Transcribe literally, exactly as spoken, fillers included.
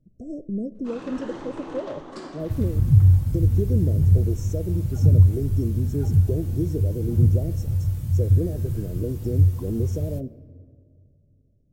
but might be open to the perfect role, like me. In a given month, over seventy percent of LinkedIn users don't visit other leading job sites. So if you're not looking on LinkedIn, you'll miss out on